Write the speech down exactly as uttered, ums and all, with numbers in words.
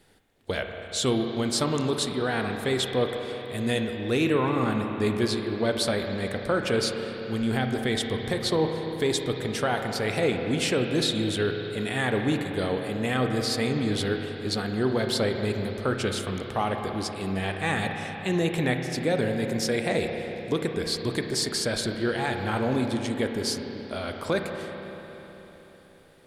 web. So when someone looks at your ad on Facebook and then later on they visit your website and make a purchase, when you have the Facebook pixel, Facebook can track and say, hey, we showed this user an ad a week ago, and now this same user is on your website making a purchase from the product that was in that ad, and they connect it together and they can say, hey, look at this, look at the success of your ad. Not only did you get this uh, click,